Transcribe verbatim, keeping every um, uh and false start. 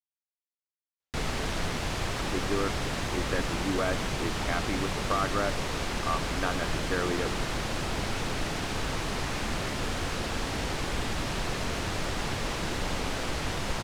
is that the U S is happy with the progress, um, not necessarily that.